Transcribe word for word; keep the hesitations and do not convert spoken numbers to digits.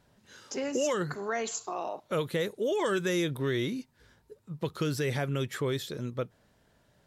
Disgraceful. Or, okay, or they agree because they have no choice, and but